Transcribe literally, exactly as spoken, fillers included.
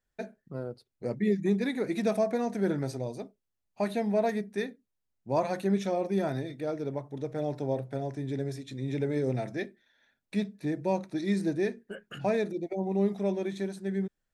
Evet. Ya bildiğin direkt iki defa penaltı verilmesi lazım. Hakem VAR'a gitti. VAR hakemi çağırdı yani. Geldi de bak burada penaltı var. Penaltı incelemesi için incelemeyi önerdi. Gitti, baktı, izledi. Hayır dedi, ben bunu oyun kuralları içerisinde bir